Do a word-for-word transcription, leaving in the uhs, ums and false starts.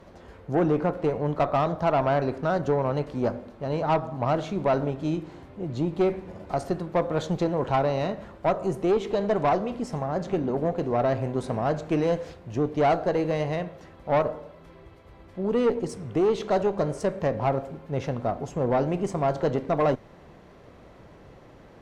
वो लेखक थे, उनका काम था रामायण लिखना, जो उन्होंने किया। यानी आप महर्षि वाल्मीकि जी के अस्तित्व पर प्रश्न चिन्ह उठा रहे हैं, और इस देश के अंदर वाल्मीकि समाज के लोगों के द्वारा हिंदू समाज के लिए जो त्याग करे गए हैं, और पूरे इस देश का जो कंसेप्ट है भारत नेशन का, उसमें वाल्मीकि समाज का जितना बड़ा